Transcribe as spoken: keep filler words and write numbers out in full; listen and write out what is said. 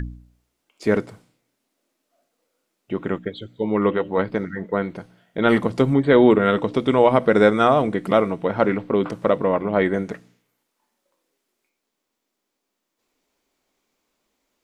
¿cierto? Yo creo que eso es como lo que puedes tener en cuenta. En el costo es muy seguro, en el costo tú no vas a perder nada, aunque claro, no puedes abrir los productos para probarlos ahí dentro.